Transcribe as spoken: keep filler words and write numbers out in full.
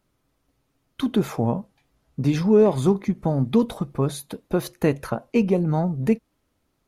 Toutefois, des joueurs occupant d'autres postes peuvent être également déclassés.